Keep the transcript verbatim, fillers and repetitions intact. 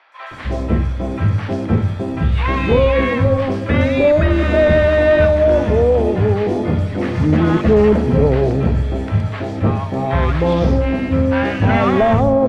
You don't know how much I love